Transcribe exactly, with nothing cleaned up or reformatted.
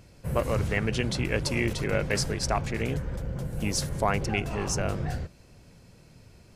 buttload of damage into uh, to you to uh, basically stop shooting you. He's flying to meet his um,